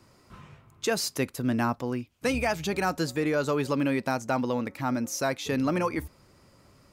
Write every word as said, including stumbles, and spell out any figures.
Just stick to Monopoly. Thank you guys for checking out this video. As always, let me know your thoughts down below in the comments section. Let me know what your